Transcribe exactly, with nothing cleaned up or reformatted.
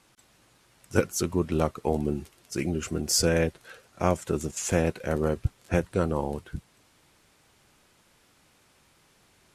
"That's a good luck omen," the Englishman said, after the fat Arab had gone out.